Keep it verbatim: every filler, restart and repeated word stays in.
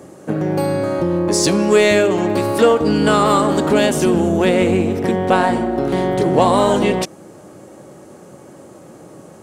Soon we'll be floating on the crest of a wave. Goodbye to all your